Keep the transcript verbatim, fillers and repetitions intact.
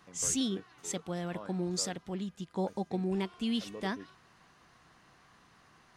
sí se puede ver como un ser político o como un activista,